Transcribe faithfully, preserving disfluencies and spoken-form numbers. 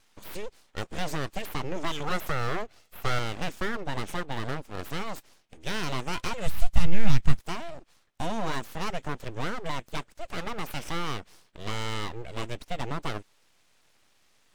a présenté sa nouvelle loi cent un, sa réforme de la Charte de la langue française. Bien, elle avait, elle aussi, tenu un cocktail et un frais de contribuables qui a coûté quand même assez cher. La, la députée de Montarville